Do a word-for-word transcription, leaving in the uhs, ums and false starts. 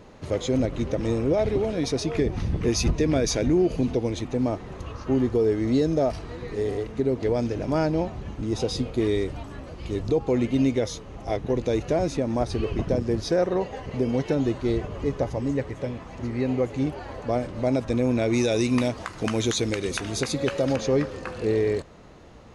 Facción aquí también en el barrio, bueno, y es así que el sistema de salud junto con el sistema público de vivienda eh, creo que van de la mano, y es así que, que dos policlínicas a corta distancia, más el Hospital del Cerro, demuestran de que estas familias que están viviendo aquí van, van a tener una vida digna como ellos se merecen. Y es así que estamos hoy... Eh,